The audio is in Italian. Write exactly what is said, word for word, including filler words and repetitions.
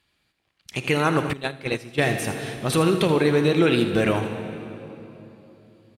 e che non hanno più neanche l'esigenza, ma soprattutto vorrei vederlo libero.